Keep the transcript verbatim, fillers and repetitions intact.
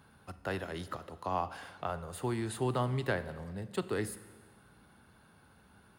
あったらいいかとか、あのそういう相談みたいなのをねちょっと S